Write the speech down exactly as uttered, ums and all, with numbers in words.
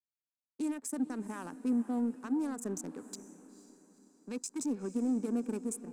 Jinak jsem tam hrála ping-pong a měla jsem se dobře. Ve čtyři hodiny jdeme k registraci.